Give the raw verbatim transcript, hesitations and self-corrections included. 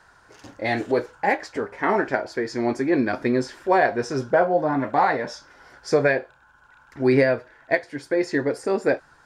And with extra countertop spacing, once again, nothing is flat. This is beveled on a bias so that we have extra space here, but still is that